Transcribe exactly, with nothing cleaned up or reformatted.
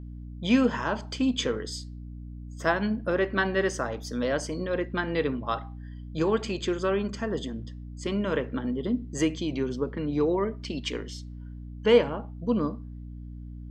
You have teachers. Sen öğretmenlere sahipsin veya senin öğretmenlerin var. Your teachers are intelligent. Senin öğretmenlerin zeki diyoruz. Bakın your teachers. Veya bunu